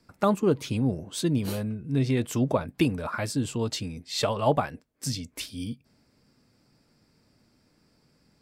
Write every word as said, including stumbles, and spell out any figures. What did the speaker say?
当初的题目是你们那些主管定的，还是说请小老板自己提？